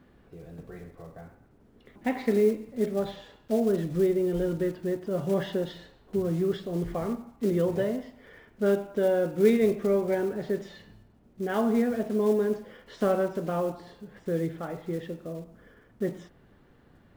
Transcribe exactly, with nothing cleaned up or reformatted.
in the breeding program? Actually, it was always breeding a little bit with uh, horses who are used on the farm in the old days. But the breeding program, as it's now here at the moment, started about thirty-five years ago with